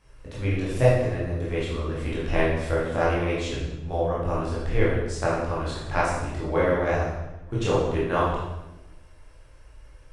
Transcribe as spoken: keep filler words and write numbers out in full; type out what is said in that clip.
To be a defect in an individual if you depend for its valuation more upon his appearance than upon his capacity to wear well, which Job did not.